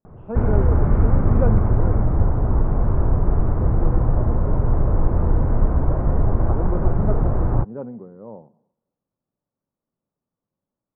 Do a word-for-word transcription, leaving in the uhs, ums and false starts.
다른 것을 생각하는 것이 아니라는 거예요.